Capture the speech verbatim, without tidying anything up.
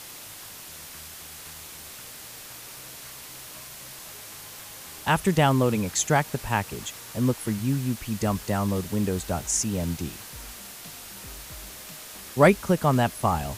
After downloading, extract the package and look for U U P dump download windows dot C M D. Right-click on that file